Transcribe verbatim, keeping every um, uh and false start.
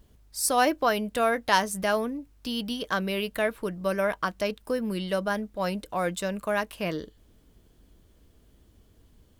ছয় পইণ্টৰ touchdown T D আমেৰিকাৰ ফুটবলৰ আটাইতকৈ মূল্যৱান পইণ্ট অৰ্জন কৰা খেল।